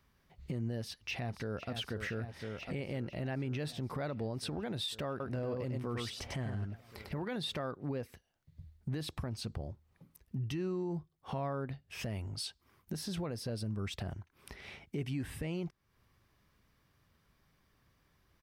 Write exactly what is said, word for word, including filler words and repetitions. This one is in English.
in this chapter, chapter of Scripture. Chapter, and, and, and I mean, just incredible. And so we're going to start, though, in verse ten. And we're going to start with this principle. Do hard things. This is what it says in verse ten. If you faint